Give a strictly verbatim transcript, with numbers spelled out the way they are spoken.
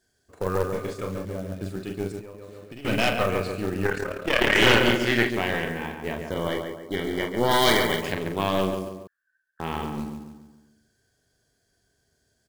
Porter, I think, is still maybe on his ridiculous deal. But even that probably has a few years left. Yeah, yeah, he's, he's expiring that. Yeah, so like, you know, you got Wall, you got like Kevin Love. Um,